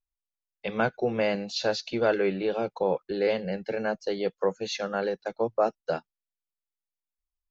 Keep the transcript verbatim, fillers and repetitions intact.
Emakumeen saskibaloi ligako lehen entrenatzaile profesionaletako bat da.